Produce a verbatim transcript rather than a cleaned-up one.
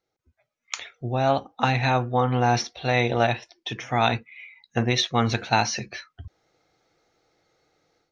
Well, I have one last play left to try, and this one's a classic.